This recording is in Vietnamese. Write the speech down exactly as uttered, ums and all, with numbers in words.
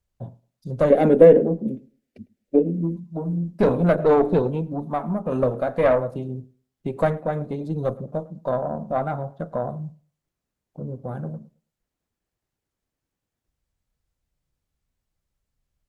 miền Tây à, miền Tây nữa. Bún, bún kiểu như là đồ kiểu như bún mắm hoặc là lẩu cá kèo là thì thì quanh quanh cái Dinh Hợp có có quán nào không, chắc có có nhiều quán đúng không?